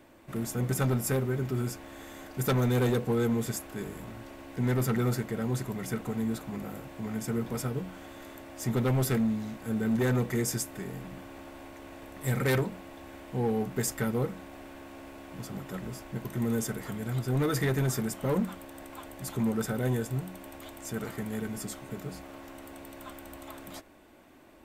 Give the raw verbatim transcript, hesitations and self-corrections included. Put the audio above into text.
pero está empezando el server, entonces de esta manera ya podemos este, tener los aldeanos que queramos y comerciar con ellos como, la, como en el server pasado. Si encontramos el, el aldeano que es este herrero o pescador, vamos a matarlos, de cualquier manera se regeneran. O sea, una vez que ya tienes el spawn, es como las arañas, ¿no? Se regeneran estos objetos.